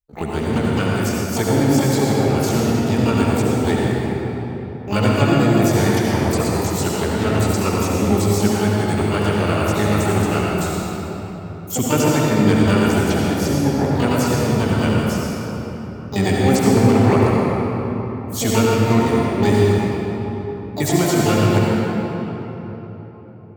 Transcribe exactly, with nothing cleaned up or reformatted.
cincuenta y una habitantes, según el censo de población y vivienda de nuestro imperio. Lamentablemente se ha hecho famosas por su cercanía a los Estados Unidos y ser frente de batalla para las guerras de los narcos. Su tasa de criminalidad es de ochenta y cinco por cada cien mil habitantes. En el puesto número cuatro, Ciudad Victoria, México. Es una ciudad